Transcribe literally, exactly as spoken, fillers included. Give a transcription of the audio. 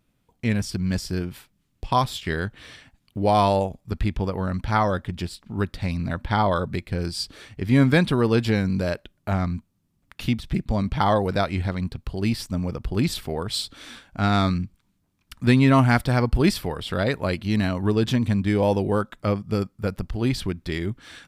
in a submissive posture, while the people that were in power could just retain their power. Because if you invent a religion that um, keeps people in power without you having to police them with a police force, um, then you don't have to have a police force, right? Like, you know, religion can do all the work of the that the police would do.